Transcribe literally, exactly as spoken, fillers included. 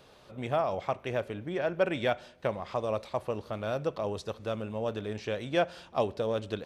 أو حرقها في البيئة البرية، كما حظرت حفر الخنادق أو استخدام المواد الإنشائية أو تواجد